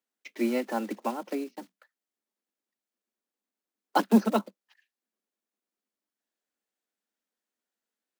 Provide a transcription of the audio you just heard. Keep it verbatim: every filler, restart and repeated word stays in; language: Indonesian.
Istrinya cantik banget lagi kan.